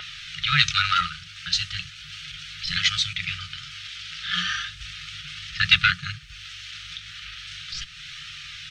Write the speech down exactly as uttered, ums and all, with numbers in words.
Tu vois, les points noirs, c'est elle. C'est la chanson que tu viens d'entendre. Ça t'épate, hein?